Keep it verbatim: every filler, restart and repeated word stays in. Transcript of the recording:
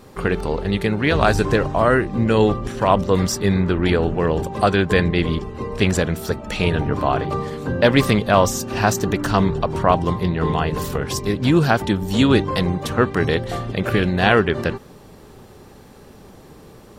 critical, and you can realize that there are no problems in the real world other than maybe things that inflict pain on your body. Everything else has to become a problem in your mind first. It, you have to view it and interpret it and create a narrative that